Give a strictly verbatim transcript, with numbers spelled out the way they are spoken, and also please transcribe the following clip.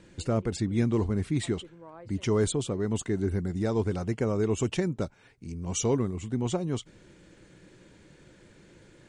Está percibiendo los beneficios. Dicho eso, sabemos que desde mediados de la década de los ochenta, y no solo en los últimos años,